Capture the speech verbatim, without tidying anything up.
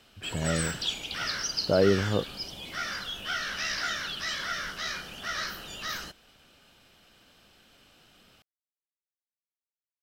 مش عارف. طيب هو